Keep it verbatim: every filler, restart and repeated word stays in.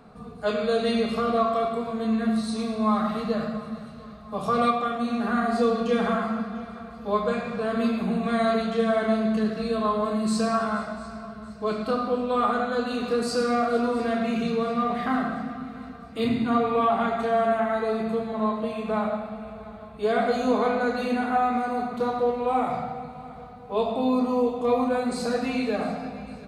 الذي خلقكم من نفس واحدة وخلق منها زوجها وبث منهما رجالا كثيرا ونساء واتقوا الله الذي تساءلون به والأرحام إن الله كان عليكم رقيبا يا أيها الذين آمنوا اتقوا الله وقولوا قولا سديدا